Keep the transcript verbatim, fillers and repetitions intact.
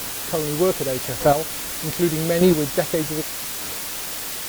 currently work at H F L, including many with decades of experience.